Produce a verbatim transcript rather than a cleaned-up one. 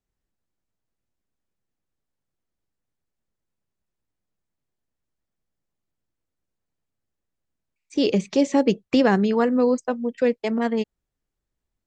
Sí, es que es adictiva. A mí igual me gusta mucho el tema